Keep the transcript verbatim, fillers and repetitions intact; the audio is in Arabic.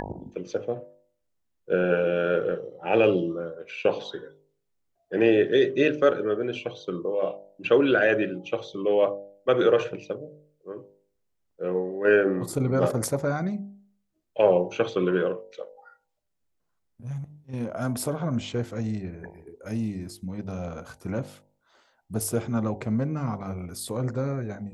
الفلسفة آه، على الشخص يعني. يعني ايه ايه الفرق ما بين الشخص اللي هو مش هقول العادي، الشخص اللي هو ما بيقراش فلسفة، تمام، الشخص اللي بيقرا وما فلسفة يعني؟ اه والشخص اللي بيقرا فلسفة. يعني انا بصراحة انا مش شايف اي اي اسمه ايه ده اختلاف. بس احنا لو كملنا على السؤال ده يعني